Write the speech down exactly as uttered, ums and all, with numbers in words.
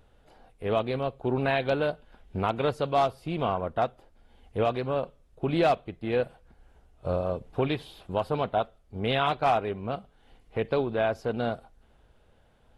ඒ වගේම කුරුණෑගල නගර සභා සීමාවටත් ඒ වගේම කුලියාපිටිය පොලිස් වසමටත් මේ ආකාරයෙන්ම හෙට උදෑසන